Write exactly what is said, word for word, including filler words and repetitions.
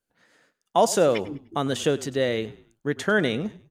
Also on the show today, returning